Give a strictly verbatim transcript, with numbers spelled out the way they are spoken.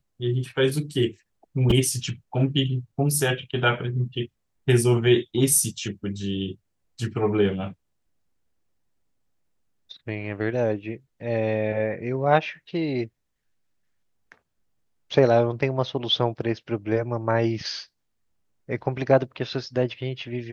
E a gente faz o quê com esse tipo? Como que, como você acha que dá pra gente resolver esse tipo de, de problema? Sim, é verdade. É, eu acho que, sei lá, eu não tenho uma solução para esse problema, mas é complicado porque a sociedade que a gente vive